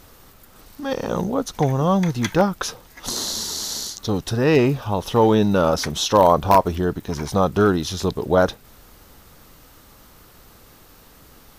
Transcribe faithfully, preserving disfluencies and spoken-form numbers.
Man, what's going on with you ducks? So today I'll throw in uh, some straw on top of here because it's not dirty, it's just a little bit wet.